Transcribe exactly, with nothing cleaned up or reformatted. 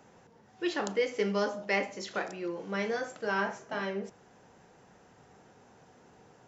Which of these symbols best describe you? Minus, plus, times.